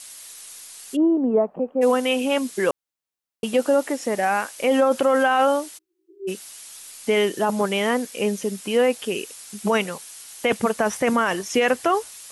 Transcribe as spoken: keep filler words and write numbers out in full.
Y mira que qué buen ejemplo. Y yo creo que será el otro lado de, de la moneda en, en sentido de que, bueno, te portaste mal, ¿cierto?